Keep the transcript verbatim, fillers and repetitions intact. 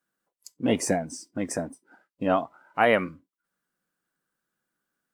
Makes sense. Makes sense. You know, I am